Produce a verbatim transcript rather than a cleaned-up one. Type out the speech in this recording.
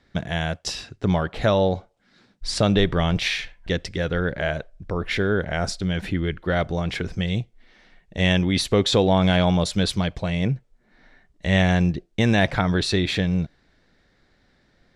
at the Markel Sunday brunch get together at Berkshire, asked him if he would grab lunch with me. And we spoke so long, I almost missed my plane. And in that conversation,